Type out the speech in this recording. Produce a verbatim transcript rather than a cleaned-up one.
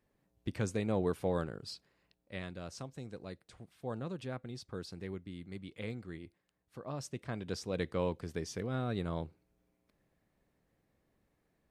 because they know we're foreigners. And uh, something that, like, t- for another Japanese person, they would be maybe angry. For us, they kind of just let it go because they say, well, you know,